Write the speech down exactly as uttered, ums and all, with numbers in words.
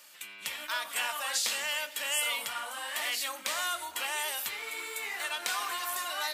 I got that champagne and your bubble bath, and I know you feel like